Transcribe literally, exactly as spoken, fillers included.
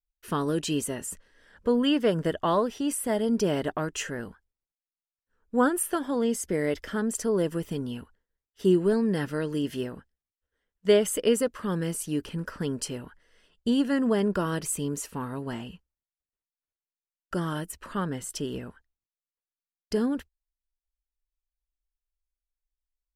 Follow Jesus, believing that all he said and did are true. Once the Holy Spirit comes to live within you, he will never leave you. This is a promise you can cling to, even when God seems far away. God's promise to you. Don't